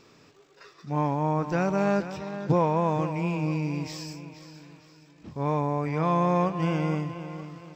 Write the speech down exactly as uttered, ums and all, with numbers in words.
مادرت بانیست پایان